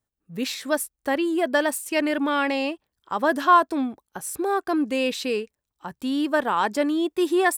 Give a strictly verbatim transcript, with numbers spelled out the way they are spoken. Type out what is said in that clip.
विश्वस्तरीयदलस्य निर्माणे अवधातुम् अस्माकं देशे अतीव राजनीतिः अस्ति।